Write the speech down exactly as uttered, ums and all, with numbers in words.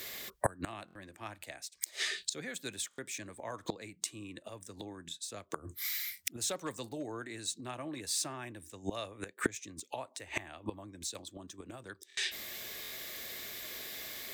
or not during the podcast. So here's the description of Article eighteen of the Lord's Supper. The Supper of the Lord is not only a sign of the love that Christians ought to have among themselves one to another,